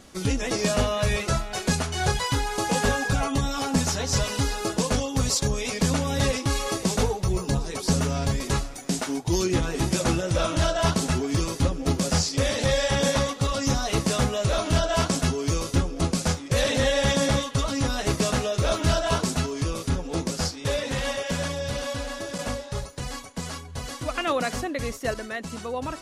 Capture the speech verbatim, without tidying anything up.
wanaagsan dhageystayaal dhamaantiinba waa